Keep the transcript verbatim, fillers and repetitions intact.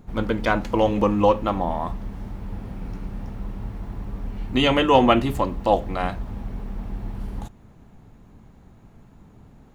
มันเป็นการปรงบนรถนะหมอนี่ยังไม่รวมวันที่ฝนตกนะ